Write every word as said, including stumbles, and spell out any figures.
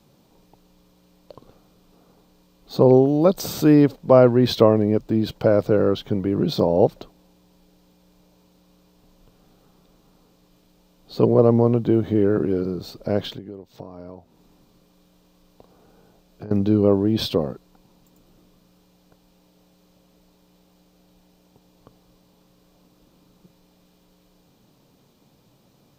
So let's see if by restarting it these path errors can be resolved. So what I'm going to do here is actually go to File and do a restart.